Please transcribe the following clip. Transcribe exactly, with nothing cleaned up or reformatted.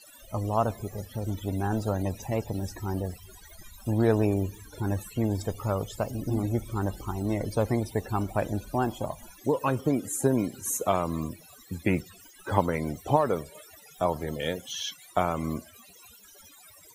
a lot of people have chosen to do menzoid, and they've taken this kind of really kind of fused approach that you know, you've kind of pioneered. So I think it's become quite influential. Well, I think since um, becoming part of L V M H, um,